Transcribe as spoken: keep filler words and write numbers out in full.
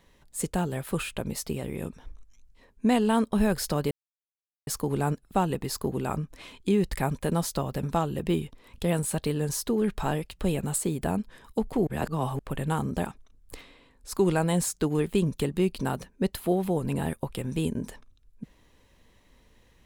sitt allra första mysterium. Mellan- och högstadieskolan Vallebyskolan i utkanten av staden Valleby gränsar till en stor park på ena sidan och Koragaho på den andra. Skolan är en stor vinkelbyggnad med två våningar och en vind.